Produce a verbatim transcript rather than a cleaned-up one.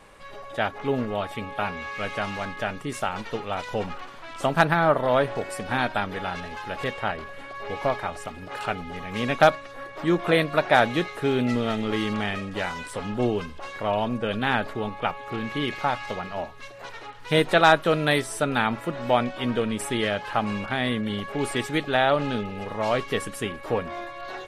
จากกรุงวอชิงตันประจำวันจันทร์ที่สามตุลาคมสองพันห้าร้อยหกสิบห้าตามเวลาในประเทศไทยหัวข้อข่าวสำคัญมีดังนี้นะครับยูเครนประกาศยึดคืนเมืองลีแมนอย่างสมบูรณ์พร้อมเดินหน้าทวงกลับพื้นที่ภาคตะวันออกเหตุจลาจลในสนามฟุตบอลอินโดนีเซียทำให้มีผู้เสียชีวิตแล้วหนึ่งร้อยเจ็ดสิบสี่คน